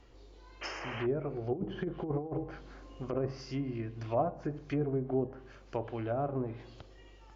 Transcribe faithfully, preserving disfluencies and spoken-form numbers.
Сбер, лучший курорт в России, двадцать первый год, популярный.